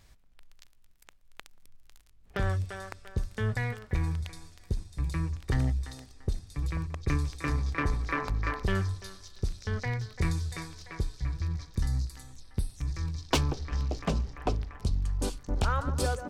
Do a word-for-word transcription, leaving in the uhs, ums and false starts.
I'm just